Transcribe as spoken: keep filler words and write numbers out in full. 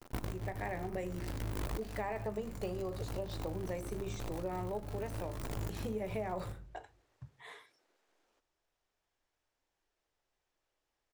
E pra caramba, e o cara também tem outros transtornos, aí se mistura, é uma loucura só. E é real.